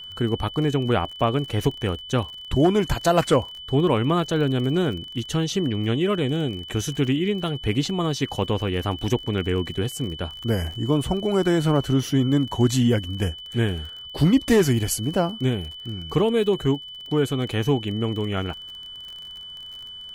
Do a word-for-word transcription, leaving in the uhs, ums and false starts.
그리고 박근혜 정부의 압박은 계속되었죠. 돈을 다 잘랐죠. 돈을 얼마나 잘렸냐면은 이천십육 년 일월에는 교수들이 일 인당 백이십만 원씩 걷어서 예산 부족분을 메우기도 했습니다. 네, 이건 성공에 대해서나 들을 수 있는 거지 이야기인데 네. 국립대에서 일했습니다. 네, 음. 그럼에도 교육부에서는 계속 임명동의안을